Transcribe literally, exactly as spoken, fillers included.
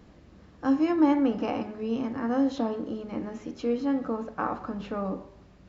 a few men may get angry and others join in and the situation goes out of control